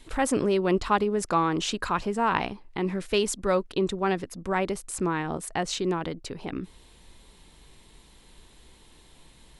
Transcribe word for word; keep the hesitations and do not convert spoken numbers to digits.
Presently, when Toddy was gone, she caught his eye, and her face broke into one of its brightest smiles as she nodded to him.